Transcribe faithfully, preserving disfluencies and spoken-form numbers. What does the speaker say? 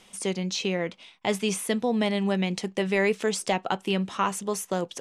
stood and cheered as these simple men and women took the very first step up the impossible slopes